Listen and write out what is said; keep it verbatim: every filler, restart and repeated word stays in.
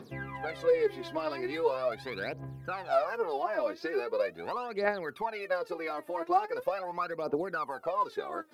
Especially if she's smiling at you, I always say that. Time, I don't know why I always say that, but I do. Hello again. We're twenty-eight now till the hour, four o'clock, and a final reminder about the word now for our call this hour.